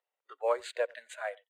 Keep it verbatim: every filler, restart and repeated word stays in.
The boy stepped inside.